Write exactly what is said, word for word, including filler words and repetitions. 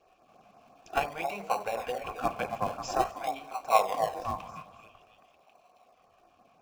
I'm waiting for Brandon to come back from Safti Tower.